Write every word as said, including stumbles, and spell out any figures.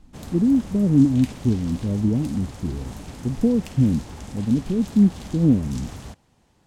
It is but an accident of the atmosphere, the portent of an approaching storm.